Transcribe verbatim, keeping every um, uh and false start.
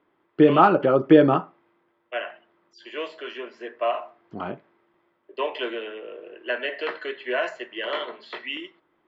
P M A, la période P M A. Voilà, chose que je ne faisais pas. Ouais. Donc le, la méthode que tu as, c'est bien, on suit